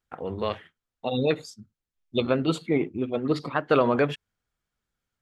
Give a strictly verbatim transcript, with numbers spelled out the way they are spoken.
والله. انا نفسي ليفاندوسكي ليفاندوسكي حتى لو ما جابش